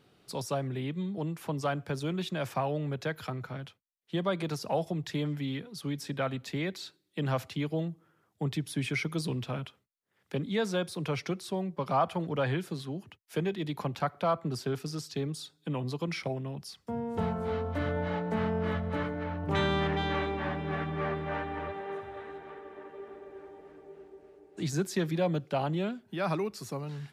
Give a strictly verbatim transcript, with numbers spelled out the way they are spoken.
aus seinem Leben und von seinen persönlichen Erfahrungen mit der Krankheit. Hierbei geht es auch um Themen wie Suizidalität, Inhaftierung und die psychische Gesundheit. Wenn ihr selbst Unterstützung, Beratung oder Hilfe sucht, findet ihr die Kontaktdaten des Hilfesystems in unseren Shownotes. Ich sitze hier wieder mit Daniel. Ja, hallo zusammen.